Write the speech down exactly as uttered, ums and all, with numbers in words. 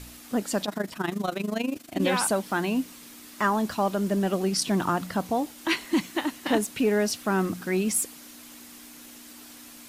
like such a hard time lovingly, and yeah. they're so funny. Alan called them the Middle Eastern odd couple because Peter is from Greece.